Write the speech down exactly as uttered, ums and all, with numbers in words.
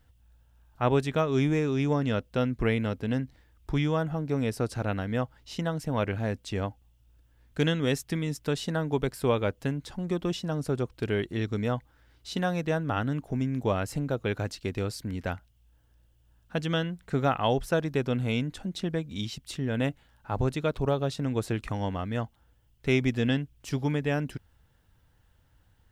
아버지가 의회 의원이었던 브레이너드는 부유한 환경에서 자라나며 신앙생활을 하였지요. 그는 웨스트민스터 신앙고백서와 같은 청교도 신앙서적들을 읽으며 신앙에 대한 많은 고민과 생각을 가지게 되었습니다. 하지만 그가 아홉 살이 되던 해인 천칠백이십칠 년에 아버지가 돌아가시는 것을 경험하며 데이비드는 죽음에 대한 두...